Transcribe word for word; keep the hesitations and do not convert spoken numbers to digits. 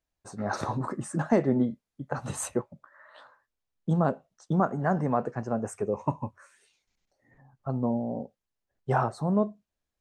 ですね、あの、僕イスラエルにいたんですよ。今今、なんで今って感じなんですけど。あの、いや、その